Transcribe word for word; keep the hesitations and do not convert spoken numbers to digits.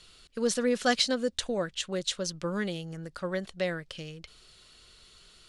It was the reflection of the torch which was burning in the Corinth barricade.